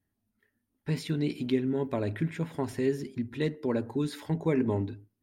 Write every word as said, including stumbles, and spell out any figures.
Passionné également par la culture française, il plaide pour la cause franco-allemande.